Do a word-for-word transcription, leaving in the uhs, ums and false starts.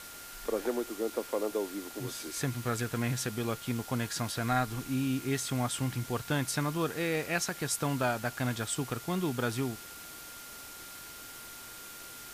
Prazer muito grande estar falando ao vivo com você. Sempre um prazer também recebê-lo aqui no Conexão Senado, e esse é um assunto importante. Senador, é essa questão da, da cana-de-açúcar, quando o Brasil